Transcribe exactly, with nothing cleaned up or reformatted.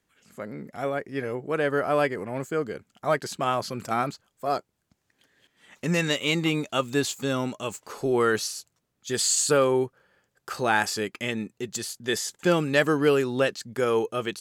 Fucking, I like, you know, whatever. I like it when I want to feel good. I like to smile sometimes. Fuck. And then the ending of this film, of course, just so classic. And it just, this film never really lets go of its